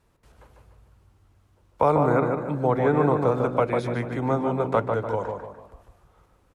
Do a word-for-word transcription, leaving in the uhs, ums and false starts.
Palmer morí en un hotel de París víctima d'un atac de cor.